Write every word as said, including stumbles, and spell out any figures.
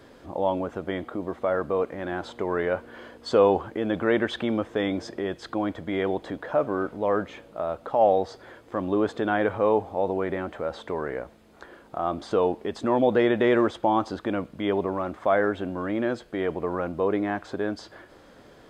along with a Vancouver fireboat and Astoria. So in the greater scheme of things, it's going to be able to cover large uh, calls from Lewiston, Idaho, all the way down to Astoria. Um, so its normal day-to-day response is going to be able to run fires in marinas, be able to run boating accidents,